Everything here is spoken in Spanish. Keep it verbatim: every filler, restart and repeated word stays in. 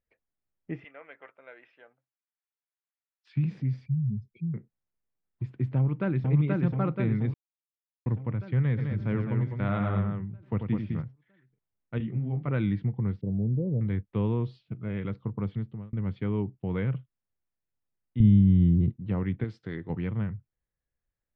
Y si no, me cortan la visión. Sí, sí, sí, es que es- está brutal, está En brutal, esa está parte, brutal, en está esas corporaciones, en Cyberpunk está fuertísima. Hay un buen paralelismo con nuestro mundo, donde todos, eh, las corporaciones tomaron demasiado poder y, y ahorita este, gobiernan.